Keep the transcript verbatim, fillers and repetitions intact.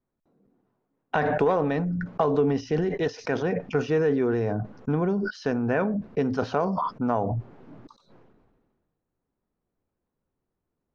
Actualment, el domicili és carrer Roger de Llúria, número cent deu, entresòl nou.